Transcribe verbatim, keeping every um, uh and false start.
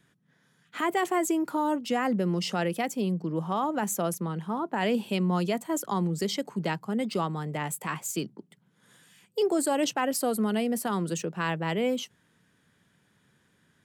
هدف از این کار جلب مشارکت این گروه‌ها و سازمان‌ها برای حمایت از آموزش کودکان جامانده از تحصیل بود. این گزارش برای سازمان‌هایی مثل آموزش و پرورش،